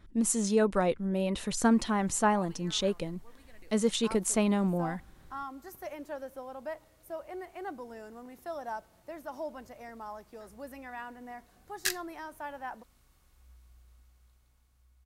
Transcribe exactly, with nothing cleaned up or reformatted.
Missus Yeobright remained for some time silent and shaken, as if she could say no more. So, um, just to intro this a little bit, so in, in a balloon, when we fill it up, there's a whole bunch of air molecules whizzing around in there, pushing on the outside of that balloon.